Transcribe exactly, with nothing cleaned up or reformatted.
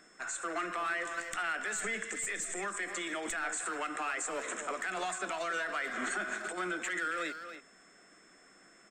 For one pie. Uh, this week it's four fifty, no tax for one pie. So I kind of lost a dollar there by pulling the trigger early.